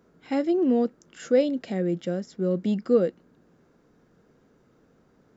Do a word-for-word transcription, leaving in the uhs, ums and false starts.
Having more train carriages will be good.